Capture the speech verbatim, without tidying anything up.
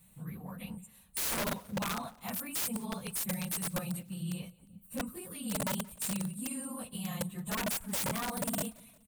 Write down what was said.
rewarding. So while every single experience is going to be completely unique to you and your dog's personality